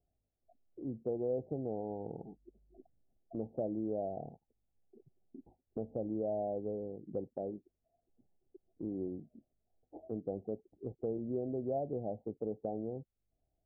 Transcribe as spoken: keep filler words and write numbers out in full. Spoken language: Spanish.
y todo eso no, no salía, no salía de, del país. Y entonces estoy viviendo ya desde hace tres años